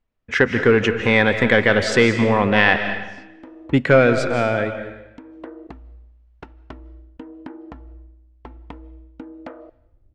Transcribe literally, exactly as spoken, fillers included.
trip to go to Japan. I think I got to save more on that because uh,